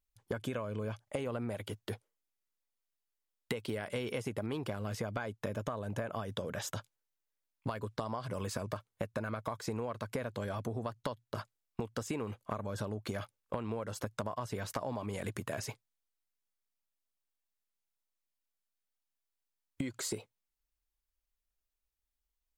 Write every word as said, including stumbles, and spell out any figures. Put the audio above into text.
ja kiroiluja ei ole merkitty. Tekijä ei esitä minkäänlaisia väitteitä tallenteen aitoudesta. Vaikuttaa mahdolliselta, että nämä kaksi nuorta kertojaa puhuvat totta, mutta sinun, arvoisa lukija, on muodostettava asiasta oma mielipiteesi. yksi.